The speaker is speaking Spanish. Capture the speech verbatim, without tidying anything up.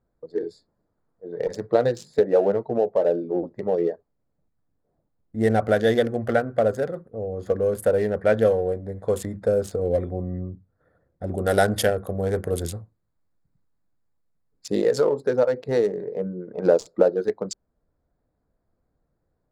Entonces, ese ese plan es- sería bueno como para el último día. ¿Y en la playa hay algún plan para hacer? ¿O solo estar ahí en la playa o venden cositas o algún, alguna lancha? ¿Cómo es el proceso? Sí, eso usted sabe que en, en las playas se consigue